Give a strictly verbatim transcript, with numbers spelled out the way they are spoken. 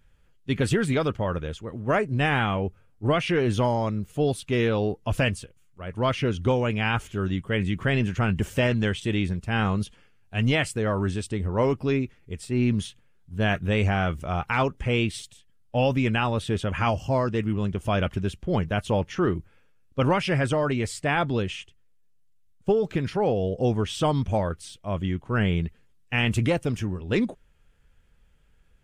Because here's the other part of this. Right now, Russia is on full-scale offensive, right? Russia is going after the Ukrainians. The Ukrainians are trying to defend their cities and towns. And yes, they are resisting heroically. It seems that they have uh, outpaced all the analysis of how hard they'd be willing to fight up to this point. That's all true. But Russia has already established full control over some parts of Ukraine, and to get them to relinquish